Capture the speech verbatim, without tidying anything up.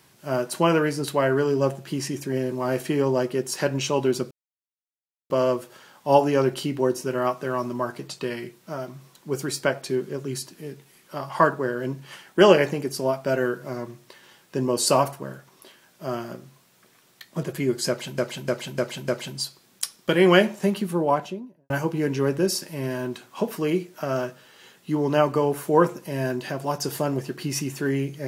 Uh, it's one of the reasons why I really love the P C three and why I feel like it's head and shoulders above all the other keyboards that are out there on the market today, um, with respect to at least it, uh, hardware. And really, I think it's a lot better um, than most software, uh, with a few exceptions, exceptions, exceptions, exceptions. But anyway, thank you for watching. I hope you enjoyed this, and hopefully uh, you will now go forth and have lots of fun with your P C three.